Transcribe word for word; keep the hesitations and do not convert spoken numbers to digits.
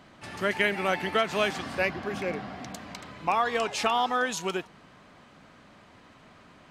Great game tonight. Congratulations. Thank you. Appreciate it. Mario Chalmers with a